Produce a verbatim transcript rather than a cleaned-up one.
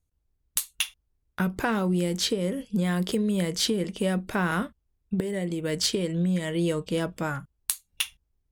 Apar wiye acel nyaka ki mia acel ki apar bedo alip acel mia aryo ki apar.